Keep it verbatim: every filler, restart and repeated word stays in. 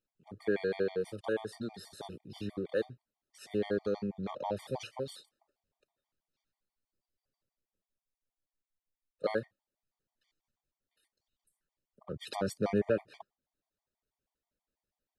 Donc, euh, ça serait facile que c'est J O N. C'est euh, en France, je pense. Ouais. Oh, putain, c'est dans les dates.